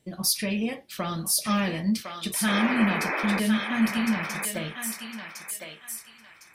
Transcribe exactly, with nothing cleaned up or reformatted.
in Australia, France, Ireland, Japan, United Kingdom, and the United States.